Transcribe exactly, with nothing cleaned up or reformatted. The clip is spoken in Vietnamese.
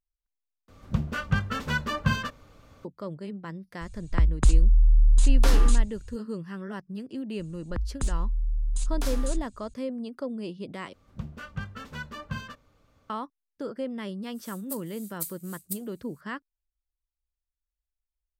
Cổng game bắn cá thần tài nổi tiếng. Vì vậy mà được thừa hưởng hàng loạt những ưu điểm nổi bật trước đó. Hơn thế nữa là có thêm những công nghệ hiện đại. Đó, tựa game này nhanh chóng nổi lên và vượt mặt những đối thủ khác.